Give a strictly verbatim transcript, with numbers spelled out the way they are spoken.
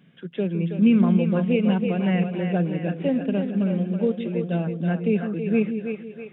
Čučer mi, nimamo bazena, pa ne plezalnega centra, smo jim omogočili, da na teh dveh